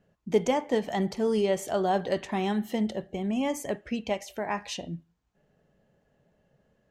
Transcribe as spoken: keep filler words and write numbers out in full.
The death of Antyllius allowed a triumphant Opimius a pretext for action.